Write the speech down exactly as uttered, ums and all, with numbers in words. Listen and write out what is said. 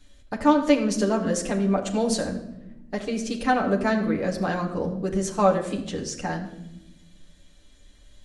I can't think Mister Lovelace can be much more so. At least he cannot look angry as my uncle, with his harder features, can.